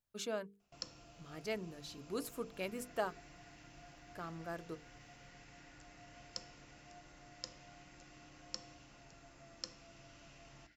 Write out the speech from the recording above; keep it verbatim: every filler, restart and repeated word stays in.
रोशन, म्हाजें नशीबूच फुटकें दिसता. कामगार दोन